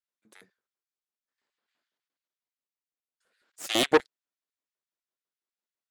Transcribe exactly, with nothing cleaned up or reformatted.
Sí. Sí, por